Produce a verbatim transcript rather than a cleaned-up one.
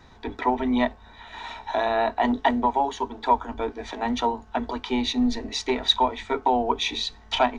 been proven yet. Uh, and, and we've also been talking about the financial implications and the state of Scottish football, which is trying to